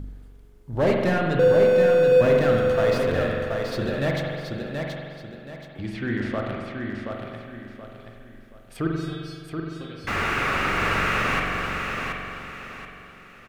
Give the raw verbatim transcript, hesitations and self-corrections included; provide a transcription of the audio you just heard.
Write down the write down the write down the price today. Price so that next so that next so that next you threw your fucking through your fucking through your fucking through through through